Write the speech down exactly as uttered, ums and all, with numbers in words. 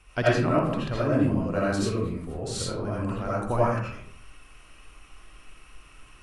I did not want to tell anyone what I was looking for, so I went about quietly.